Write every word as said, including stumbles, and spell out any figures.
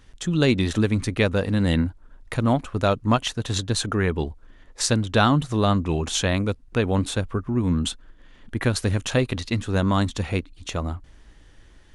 Two ladies living together in an inn cannot, without much that is disagreeable, send down to the landlord saying that they want separate rooms, because they have taken it into their minds to hate each other.